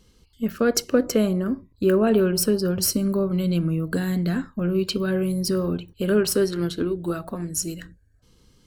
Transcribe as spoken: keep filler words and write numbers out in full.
E Fort Portal eno yeewali olusozi olusinga obunene mu Uganda oluyitibwa Rwenzori era olusozi luno teluggwaako muzira.